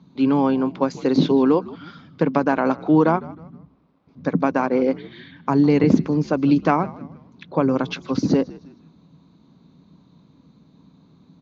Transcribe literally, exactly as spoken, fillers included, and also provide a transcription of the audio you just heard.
di noi non può essere solo per badare alla cura, per badare alle responsabilità, qualora ci fosse